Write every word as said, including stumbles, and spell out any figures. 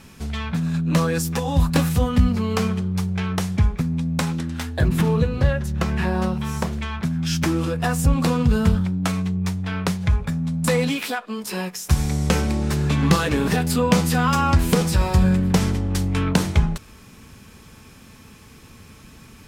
Neues Buch gefunden, empfohlen mit Herz, spüre es im Grunde. Daily Klappentext, meine Rettung Tag für Tag.